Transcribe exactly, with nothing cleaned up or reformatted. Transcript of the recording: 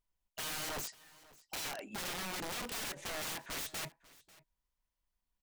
And, uh, you know, when we look at it from that perspective,